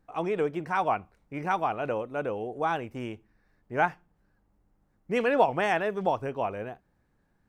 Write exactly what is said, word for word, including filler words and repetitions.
เอางี้เดี๋ยวไปกินข้าวก่อนกินข้าวก่อนแล้วเดี๋ยวแล้วเดี๋ยวว่างอีกทีดีปะนี่ไม่ได้บอกแม่นะไปบอกเธอก่อนเลยเนี่ย